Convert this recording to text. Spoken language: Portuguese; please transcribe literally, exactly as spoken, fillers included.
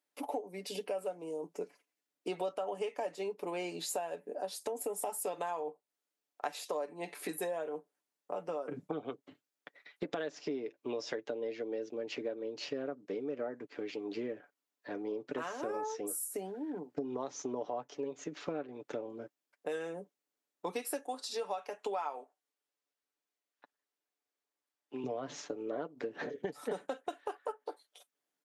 pro convite de casamento e botar um recadinho pro ex, sabe? Acho tão sensacional a historinha que fizeram. Adoro. E parece que no sertanejo mesmo, antigamente, era bem melhor do que hoje em dia. É a minha impressão, ah, assim. Sim. Nossa, no rock nem se fala, então, né? É. O que, que você curte de rock atual? Nossa, nada.